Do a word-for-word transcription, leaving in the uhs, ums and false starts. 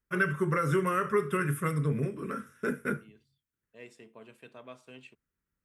Né? Porque o Brasil é o maior produtor de frango do mundo, né? Isso. É, isso aí pode afetar bastante